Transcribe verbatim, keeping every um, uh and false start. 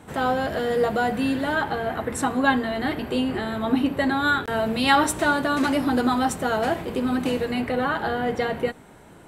තව ලබා දීලා අපිට සමුගන්න වෙන. ඉතින් මම හිතනවා මේ අවස්ථාව තමයි මගේ හොඳම අවස්ථාව. ඉතින් මම තීරණය කළා ජාතිය